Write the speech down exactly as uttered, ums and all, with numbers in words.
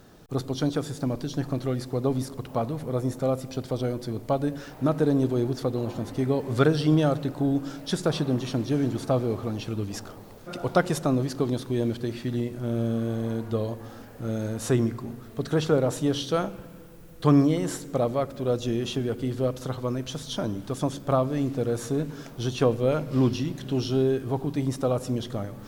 rozpoczęcia systematycznych kontroli składowisk odpadów oraz instalacji przetwarzających odpady na terenie województwa dolnośląskiego w reżimie artykułu trzysta siedemdziesiąt dziewięć ustawy o ochronie środowiska. O takie stanowisko wnioskujemy w tej chwili do Sejmiku. Podkreślę raz jeszcze, to nie jest sprawa, która dzieje się w jakiejś wyabstrahowanej przestrzeni. To są sprawy, interesy życiowe ludzi, którzy wokół tych instalacji mieszkają.